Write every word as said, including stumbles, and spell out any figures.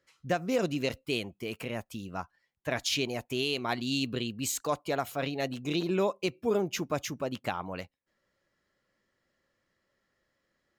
davvero divertente e creativa, tra cene a tema, libri, biscotti alla farina di grillo e pure un ciupa ciupa di camole.